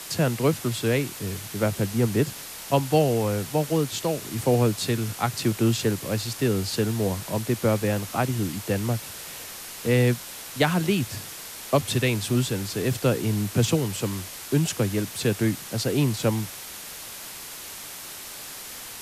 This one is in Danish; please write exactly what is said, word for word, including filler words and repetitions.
tager en drøftelse af, øh, i hvert fald lige om lidt, om hvor, øh, hvor rådet står i forhold til aktiv dødshjælp og assisteret selvmord, om det bør være en rettighed i Danmark. Øh, jeg har ledt op til dagens udsendelse efter en person, som ønsker hjælp til at dø. Altså en, som